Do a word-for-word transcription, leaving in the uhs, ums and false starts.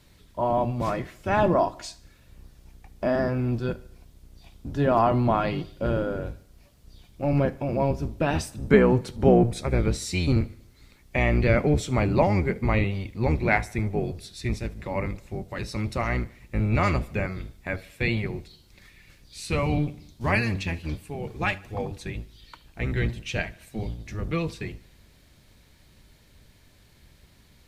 are my ferox, and they are my uh, one of my one of the best built bulbs I've ever seen, and uh, also my long my long-lasting bulbs, since I've got them for quite some time, and none of them have failed. So rather than checking for light quality, I'm going to check for durability.